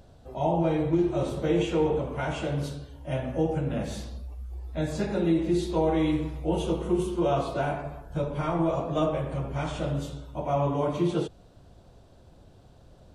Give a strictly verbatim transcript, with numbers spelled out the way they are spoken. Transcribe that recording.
always with a spatial compassion and openness. And secondly, this story also proves to us that the power of love and compassion of our Lord Jesus